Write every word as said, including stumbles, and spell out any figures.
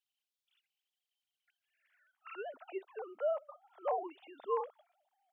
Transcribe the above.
Детский стендап. Новый сезон.